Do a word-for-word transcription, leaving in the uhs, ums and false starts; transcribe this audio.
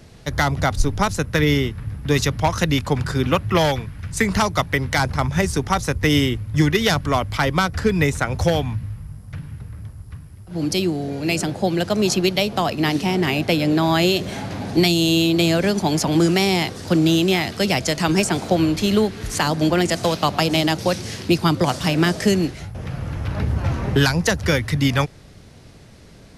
กรรมกับสุภาพสตรีโดยเฉพาะคดีข่มขืนลดลงซึ่งเท่ากับเป็นการทำให้สุภาพสตรีอยู่ได้อย่างปลอดภัยมากขึ้นในสังคมผมจะอยู่ในสังคมแล้วก็มีชีวิตได้ต่ออีกนานแค่ไหนแต่อย่างน้อยในในเรื่องของสองมือแม่คนนี้เนี่ยก็อยากจะทำให้สังคมที่ลูกสาวผมกำลังจะโตต่อไปในอนาคตมีความปลอดภัยมากขึ้นหลังจากเกิดคดีน้อง